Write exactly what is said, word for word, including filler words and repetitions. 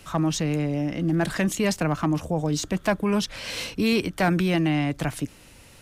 Trabajamos eh, en emergencias, trabajamos juego y espectáculos y también eh, tráfico.